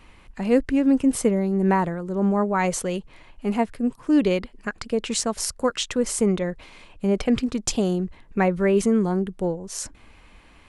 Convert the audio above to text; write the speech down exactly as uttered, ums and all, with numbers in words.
I hope you have been considering the matter a little more wisely, and have concluded not to get yourself scorched to a cinder in attempting to tame my brazen-lunged bulls.